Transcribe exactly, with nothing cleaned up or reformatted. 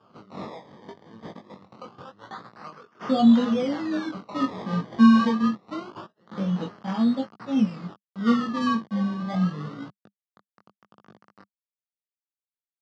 From the railway station in the distance came the sound of trains moving in London.